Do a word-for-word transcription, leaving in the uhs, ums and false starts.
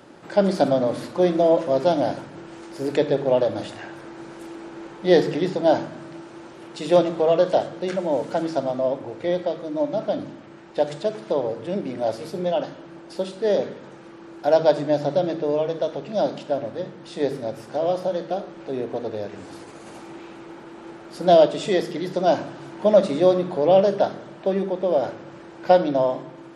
神様の救いの技が続けてこられました。イエス・キリストが地上に来られたというのも神様のご計画の中に着々と準備が進められ、そしてあらかじめ定めておられた時が来たので主イエスが使わされたということであります。すなわち主イエス・キリストがこの地上に来られたということは、神の